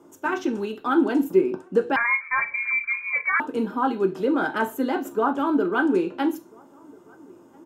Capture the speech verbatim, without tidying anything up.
Fashion Week on Wednesday. The pa- in Hollywood glimmer as celebs got on the runway and